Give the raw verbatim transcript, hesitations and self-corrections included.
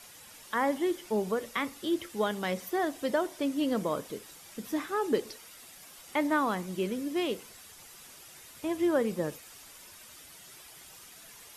I'll reach over and eat one myself without thinking about it. It's a habit. And now I'm gaining weight. Everybody does.